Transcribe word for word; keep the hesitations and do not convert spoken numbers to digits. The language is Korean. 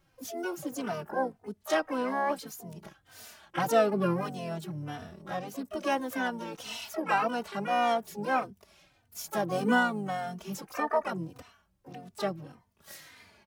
신경 쓰지 말고 웃자고요 하셨습니다. 맞아요. 이거 명언이에요. 정말 나를 슬프게 하는 사람들을 계속 마음에 담아두면 진짜 내 마음만 계속 썩어갑니다. 우리 웃자고요.